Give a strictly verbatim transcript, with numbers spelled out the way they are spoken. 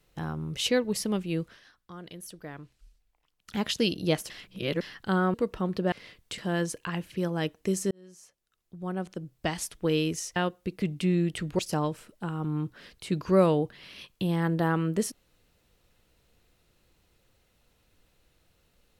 um, shared with some of you on Instagram. Actually, yes, um, we're pumped about it because I feel like this is one of the best ways that we could do to work yourself, um, to grow. And um, this